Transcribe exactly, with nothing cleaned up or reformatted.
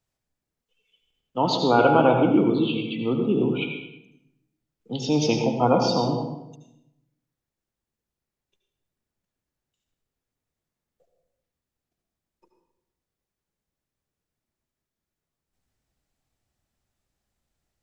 Nossa, lá era maravilhoso, gente. Meu Deus. Assim, sem comparação.